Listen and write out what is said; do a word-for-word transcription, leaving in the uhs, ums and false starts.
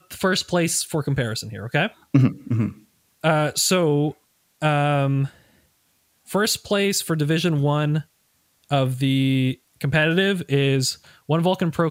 first place for comparison here. Okay. Mm-hmm, mm-hmm. Uh, so, um, first place for Division One of the competitive is One Vulcan Pro